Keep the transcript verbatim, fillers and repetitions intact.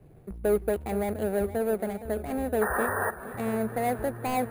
basic, and then eraser, we're going to click on eraser, and so as the five